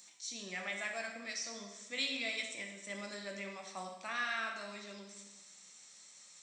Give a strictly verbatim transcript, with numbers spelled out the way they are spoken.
Tinha, mas agora começou um frio, aí assim, essa semana eu já dei uma faltada, hoje eu não